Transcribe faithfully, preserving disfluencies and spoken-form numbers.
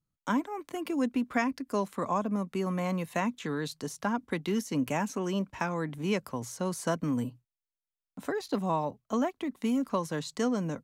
I don't think it would be practical for automobile manufacturers to stop producing gasoline-powered vehicles so suddenly. First of all, electric vehicles are still in the